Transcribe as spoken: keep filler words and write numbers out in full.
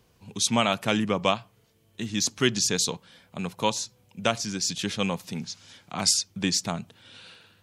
Usman Alkali Baba, his predecessor. And of course, that is the situation of things as they stand.